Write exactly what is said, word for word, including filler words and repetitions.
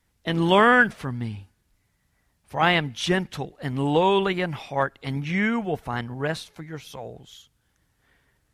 and learn from me. For I am gentle and lowly in heart, and you will find rest for your souls.